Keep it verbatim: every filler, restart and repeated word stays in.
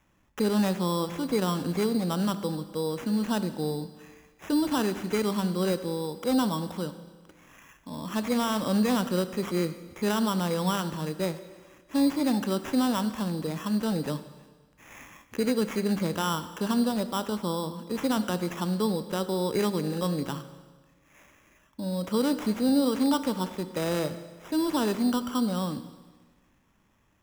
결혼해서 수지랑 이재훈이 만났던 것도 스무 살이고 스무 살을 주제로 한 노래도 꽤나 많고요. 어, 하지만 언제나 그렇듯이 드라마나 영화랑 다르게 현실은 그렇지만 않다는 게 함정이죠. 그리고 지금 제가 그 함정에 빠져서 이 시간까지 잠도 못 자고 이러고 있는 겁니다. 어, 저를 기준으로 생각해 봤을 때 스무 살을 생각하면